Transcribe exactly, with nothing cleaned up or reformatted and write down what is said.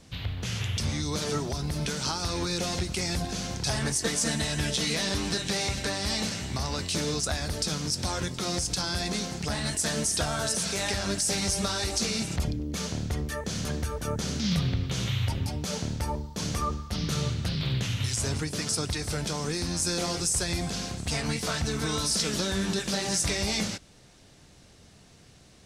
Do you ever wonder how it all began? Time and space and energy and the Big Bang. Molecules, atoms, particles tiny, planets and stars, galaxies mighty. Is everything so different or is it all the same? Can we find the rules to learn to play this game?